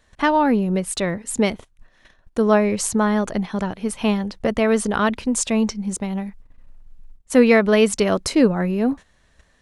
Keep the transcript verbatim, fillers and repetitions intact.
"How are you, Mister Smith?" The lawyer smiled and held out his hand, but there was an odd constraint in his manner. "So you're a Blaisdell too, are you?"